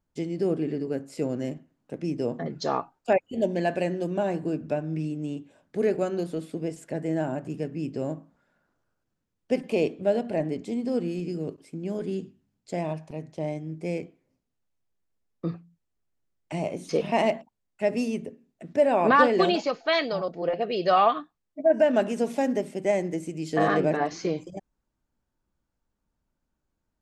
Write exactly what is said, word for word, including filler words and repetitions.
Genitori l'educazione, capito? Eh già, Cioè, io non me la prendo mai con i bambini, pure quando sono super scatenati, capito? Perché vado a prendere i genitori e gli dico, signori, c'è altra gente, mm, eh, sì. cioè, capito? Però Ma quella è una... alcuni si offendono pure, capito? E vabbè, ma chi si offende è fetente, si dice dalle Eh parti beh, sì. mie.